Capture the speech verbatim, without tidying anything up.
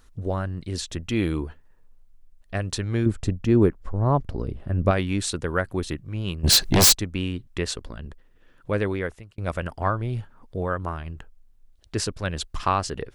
one is to do, and to move to do it promptly and by use of the requisite means is to be disciplined. Whether we are thinking of an army or a mind, discipline is positive.